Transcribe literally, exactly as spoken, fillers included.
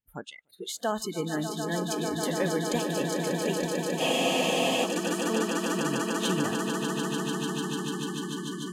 project, which started in nineteen ninety and took over a decade to complete. Gina.